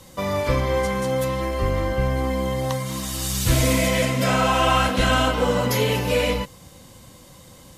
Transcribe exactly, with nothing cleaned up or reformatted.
Indahnya bumi kita.